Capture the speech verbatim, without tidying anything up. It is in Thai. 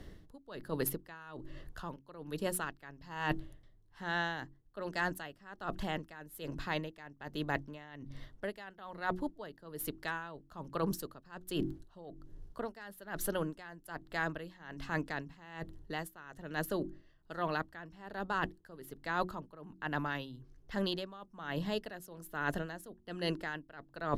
ผู้ป่วยโควิด สิบเก้า ของกรมวิทยาศาสตร์การแพทย์ ห้าโครงการจ่ายค่าตอบแทนการเสี่ยงภัยในการปฏิบัติงานบริการรองรับผู้ป่วยโควิด สิบเก้า ของกรมสุขภาพจิต หกโครงการสนับสนุนการจัดการบริหารทางการแพทย์และสาธารณสุขรองรับการแพร่ระบาดโควิด สิบเก้า ของกรมอนามัยทั้งนี้ได้มอบหมายให้กระทรวงสาธารณสุขดำเนินการปรับกรอบ